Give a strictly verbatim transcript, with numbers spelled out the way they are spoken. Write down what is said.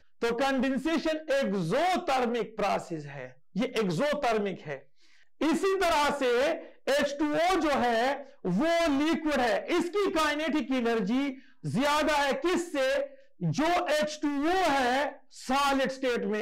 तो condensation exothermic process है, ये एक्सोथर्मिक है। इसी तरह से एच टू ओ जो है वो लिक्विड है, इसकी काइनेटिक एनर्जी ज्यादा है किससे, जो एच टू ओ है सॉलिड स्टेट में।